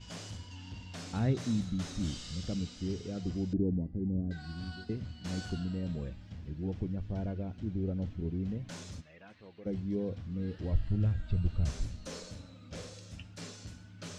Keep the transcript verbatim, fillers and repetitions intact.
I E B C nĩ kamĩtĩ yathugũndirwo mwaka-inĩ wa ngiri igĩrĩ na ikũmi na ĩmwe nĩguo kũnyabaraga ithurano bũrũri-inĩ na ĩratongoragio nĩ Wafula Chebukati.